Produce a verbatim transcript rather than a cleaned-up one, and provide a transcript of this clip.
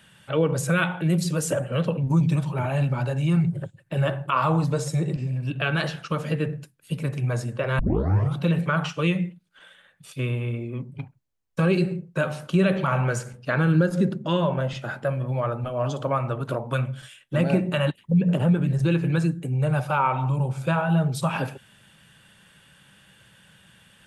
اول بس انا نفسي بس قبل ما ندخل البوينت ندخل على اللي بعدها دي. انا عاوز بس ال- اناقشك شويه في حته فكره المسجد. انا مختلف معاك شويه في طريقه تفكيرك مع المسجد. يعني انا المسجد اه ماشي ههتم بهم على دماغي وعروسه، طبعا ده بيت ربنا. تمام. لكن انا الاهم الأهم بالنسبه لي في المسجد ان انا افعل دوره فعلا صح في